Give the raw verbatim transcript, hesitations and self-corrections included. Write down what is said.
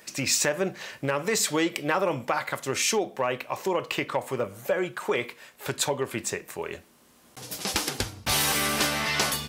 sixty-seven. Now this week, now that I'm back after a short break, I thought I'd kick off with a very quick photography tip for you.